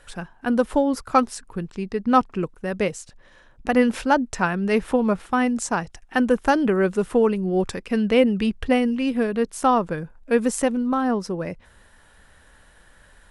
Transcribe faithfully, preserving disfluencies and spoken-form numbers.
and the falls consequently did not look their best, but in flood time they form a fine sight, and the thunder of the falling water can then be plainly heard at Tsavo, over seven miles away.